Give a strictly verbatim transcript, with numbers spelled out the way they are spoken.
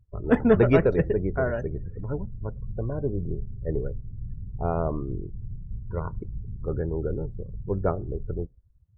The guitarist, okay. the guitarist, right. the guitarist. What, what was the matter with me? Anyway, um, traffic, kaganon ganon. So, we're done. May